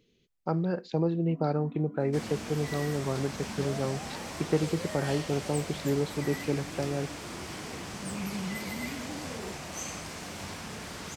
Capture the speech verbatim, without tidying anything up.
अब मैं समझ भी नहीं पा रहा हूँ कि मैं प्राइवेट सेक्टर में जाऊँ या गवर्नमेंट सेक्टर में जाऊँ। एक तरीके से पढ़ाई करता हूँ तो सिलेबस को देख के लगता है यार